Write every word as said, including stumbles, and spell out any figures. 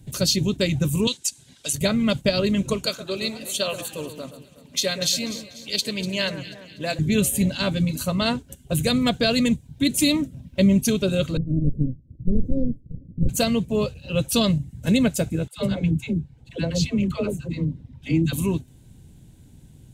את חשיבות ההידברות, אז גם אם הפערים הם כל כך גדולים, אפשר לפתור אותם. כשאנשים יש להם עניין להגביר שנאה ומלחמה, אז גם אם הפערים הם פיצים, הם ימצאו את הדרך להגביר לכם. ולכן מצאנו פה רצון, אני מצאתי רצון אמיתי, של אנשים מכל הצדדים להידברות,